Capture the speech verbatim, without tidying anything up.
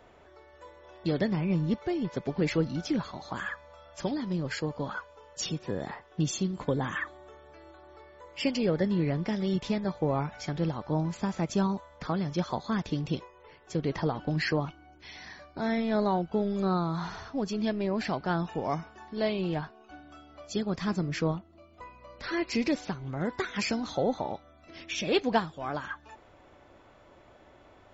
有的男人一辈子不会说一句好话，从来没有说过妻子你辛苦啦。甚至有的女人干了一天的活，想对老公撒撒娇，讨两句好话听听，就对她老公说，哎呀老公啊，我今天没有少干活，累呀。结果他怎么说？他直着嗓门大声吼吼，谁不干活了？